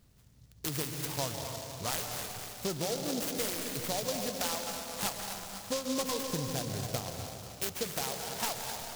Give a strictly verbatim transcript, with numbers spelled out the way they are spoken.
is a target, right? For Golden State, it's always about health. For most contenders, though, it's about health.